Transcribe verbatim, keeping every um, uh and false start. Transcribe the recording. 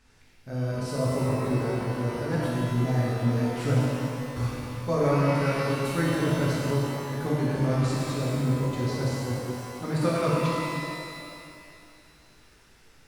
Uh, so I thought I'd do that with uh, eventually the and uh, Trent. Got around uh, the three for the festival, they called it the ninety-six Jazz Festival. And we started off